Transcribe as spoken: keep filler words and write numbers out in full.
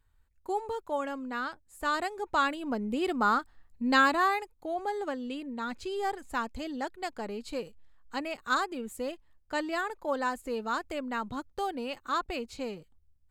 કુંભકોણમના સારંગપાણિ મંદિરમાં, નારાયણ કોમલવલ્લી નાચિયર સાથે લગ્ન કરે છે અને આ દિવસે કલ્યાણ કોલા સેવા તેમના ભક્તોને આપે છે.